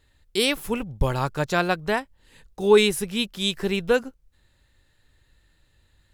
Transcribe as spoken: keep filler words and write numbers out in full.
एह् फुल्ल बड़ा कचा लगदा ऐ। कोई इसगी की खरीदग?